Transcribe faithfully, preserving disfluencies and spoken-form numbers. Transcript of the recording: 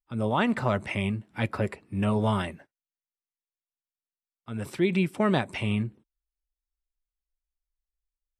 On the line color pane, I click No Line. On the three D Format pane,